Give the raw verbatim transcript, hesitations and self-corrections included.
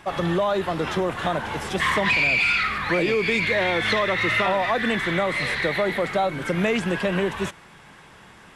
Got them live on the tour of Connacht. It's just something else. Brilliant. Are you a big uh, Saw Doctors fan? Oh, I've been in for now since their very first album. It's amazing they came here to this